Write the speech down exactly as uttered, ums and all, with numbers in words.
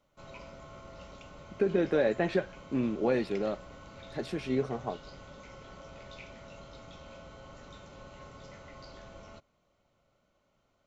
对对对，但是嗯，我也觉得它确实一个很好。